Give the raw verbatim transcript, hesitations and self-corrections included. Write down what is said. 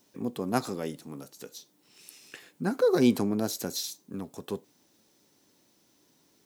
もっと仲がいい友達たち仲がいい友達たちのこと